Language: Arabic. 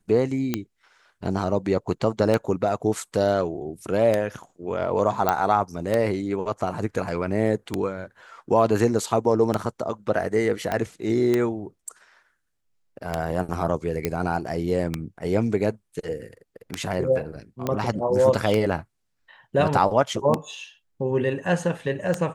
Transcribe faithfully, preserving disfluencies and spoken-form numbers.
بالي. يا نهار ابيض، كنت افضل اكل بقى كفته وفراخ و- واروح على العب ملاهي واطلع على حديقه الحيوانات و... واقعد ازل اصحابي اقول لهم انا خدت اكبر عيديه مش عارف ايه و... آه يا نهار ابيض يا جدعان على الايام، ايام بجد. آه، مش عارف هي ده- ما الواحد مش تتعوضش. متخيلها. لا، ما ما تعوضش. تتعوضش، وللأسف للأسف